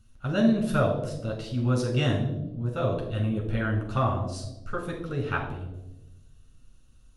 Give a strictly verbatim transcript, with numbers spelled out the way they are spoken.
Olenin felt that he was again, without any apparent cause, perfectly happy.